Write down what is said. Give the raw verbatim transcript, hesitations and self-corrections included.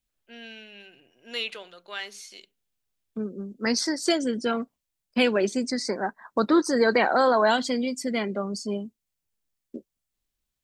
嗯那种的关系。嗯嗯，没事，现实中可以维系就行了。我肚子有点饿了，我要先去吃点东西。